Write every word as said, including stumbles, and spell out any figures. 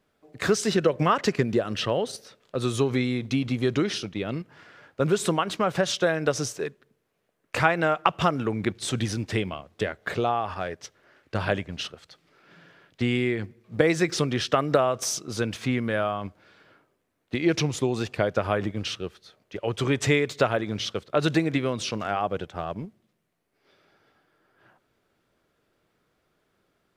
christliche Dogmatiken dir anschaust, also so wie die, die wir durchstudieren, dann wirst du manchmal feststellen, dass es keine Abhandlung gibt zu diesem Thema, der Klarheit der Heiligen Schrift. Die Basics und die Standards sind vielmehr die Irrtumslosigkeit der Heiligen Schrift, die Autorität der Heiligen Schrift, also Dinge, die wir uns schon erarbeitet haben.